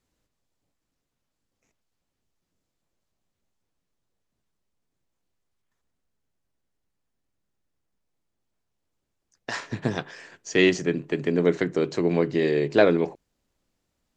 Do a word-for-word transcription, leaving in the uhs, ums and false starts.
Sí, sí, te, te entiendo perfecto. De hecho, como que, claro, a lo mejor